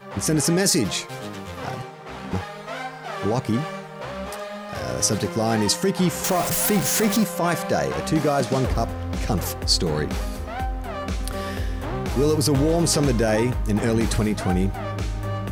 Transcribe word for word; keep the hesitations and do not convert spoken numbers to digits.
and send us a message. Uh, Lucky. Uh, the subject line is Freaky, Fri- Freaky Fife Day, a two guys, one cup cunt story. Well, it was a warm summer day in early twenty twenty.